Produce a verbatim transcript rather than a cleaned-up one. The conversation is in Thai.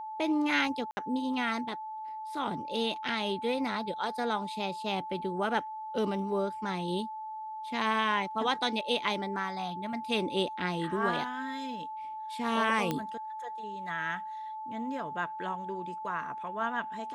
เป็นงานเกี่ยวกับมีงานแบบสอน เอ ไอ ด้วยนะเดี๋ยวอ้อจะลองแชร์แชร์ไปดูว่าแบบเออมันเวิร์กไหมใช่เพราะว่าตอนนี้ เอ ไอ มันมาแรงเนี่ยมันเทรน เอ ไอ ใชด้วยอ่ะ่ใช่ โอ้เออมันก็น่าจะดีนะงั้นเดี๋ยวแบบลองดูดีกว่าเพราะว่าแบบให้